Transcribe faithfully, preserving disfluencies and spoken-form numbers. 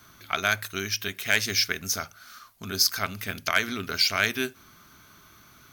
allergrößte Kirchenschwänzer und es kann kein Teufel unterscheiden,